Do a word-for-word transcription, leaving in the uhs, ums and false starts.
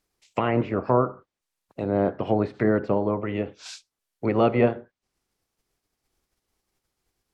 find your heart and that the Holy Spirit's all over you. We love you.